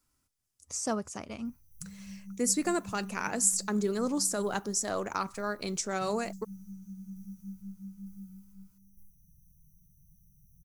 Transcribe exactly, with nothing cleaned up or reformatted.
So exciting. This week on the podcast, I'm doing a little solo episode after our intro.